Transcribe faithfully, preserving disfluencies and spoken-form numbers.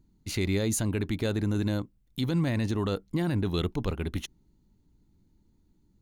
ശരിയായി സംഘടിപ്പിക്കാതിരുന്നതിന് ഇവന്റ് മാനേജരോട് ഞാൻ എന്റെ വെറുപ്പ് പ്രകടിപ്പിച്ചു.